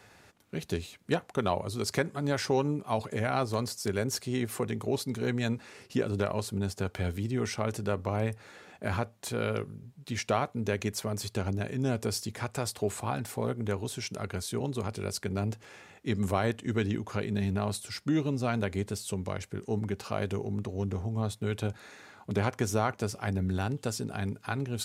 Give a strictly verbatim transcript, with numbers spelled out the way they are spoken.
Richtig, ja, genau. Also das kennt man ja schon. Auch er, sonst Zelensky vor den großen Gremien. Hier also der Außenminister per Videoschalte dabei. Er hat äh, die Staaten der G zwanzig daran erinnert, dass die katastrophalen Folgen der russischen Aggression, so hat er das genannt, eben weit über die Ukraine hinaus zu spüren seien. Da geht es zum Beispiel um Getreide, um drohende Hungersnöte. Und er hat gesagt, dass einem Land, das in einen Angriffskrieg